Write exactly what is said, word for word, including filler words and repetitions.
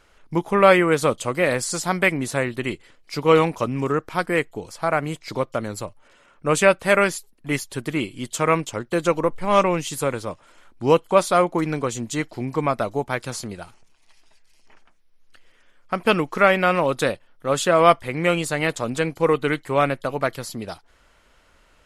무콜라이오에서 적의 에스 삼백 미사일들이 주거용 건물을 파괴했고 사람이 죽었다면서 러시아 테러리스트들이 이처럼 절대적으로 평화로운 시설에서 무엇과 싸우고 있는 것인지 궁금하다고 밝혔습니다. 한편 우크라이나는 어제 러시아와 백 명 이상의 전쟁 포로들을 교환했다고 밝혔습니다.